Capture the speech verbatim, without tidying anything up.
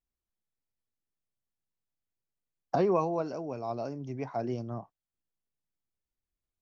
ايوه، هو الاول على اي ام دي بي حاليا اه.